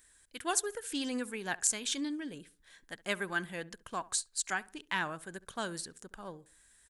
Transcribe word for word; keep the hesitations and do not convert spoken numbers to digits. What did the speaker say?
It was with a feeling of relaxation and relief that everyone heard the clocks strike the hour for the close of the poll.